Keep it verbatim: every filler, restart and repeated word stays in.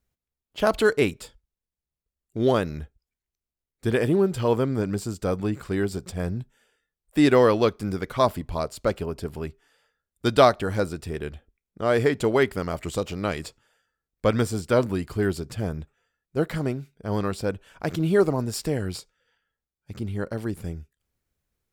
Chapter eight. one. Did anyone tell them that Missus Dudley clears at ten? Theodora looked into the coffee pot speculatively. The doctor hesitated. I hate to wake them after such a night. But Missus Dudley clears at ten. They're coming, Eleanor said. I can hear them on the stairs. I can hear everything.